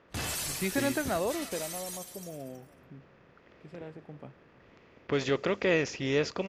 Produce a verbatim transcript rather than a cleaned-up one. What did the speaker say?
¿Sí será sí. entrenador o será nada más como... ¿Qué será ese compa? Pues yo creo que sí es como